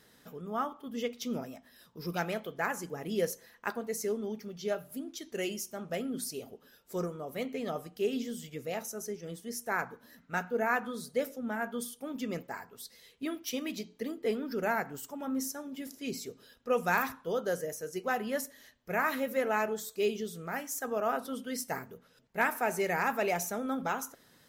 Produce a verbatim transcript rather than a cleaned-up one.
no Alto do Jequitinhonha. O julgamento das iguarias aconteceu no último dia vinte e três, também no Cerro. Foram noventa e nove queijos de diversas regiões do estado, maturados, defumados, condimentados. E um time de trinta e um jurados com uma missão difícil, provar todas essas iguarias para revelar os queijos mais saborosos do estado. Para fazer a avaliação não basta